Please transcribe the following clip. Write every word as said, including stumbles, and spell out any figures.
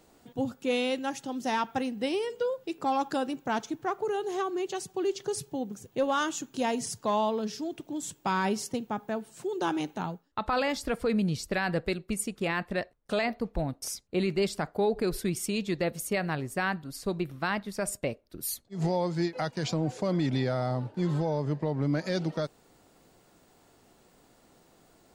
porque nós estamos é, aprendendo e colocando em prática e procurando realmente as políticas públicas. Eu acho que a escola, junto com os pais, tem papel fundamental. A palestra foi ministrada pelo psiquiatra Cleto Pontes. Ele destacou que o suicídio deve ser analisado sob vários aspectos. Envolve a questão familiar, envolve o problema educativo.